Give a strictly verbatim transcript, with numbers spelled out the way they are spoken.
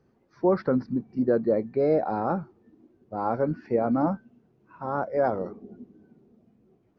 Vorstandsmitglieder der G Ä A waren ferner Hr.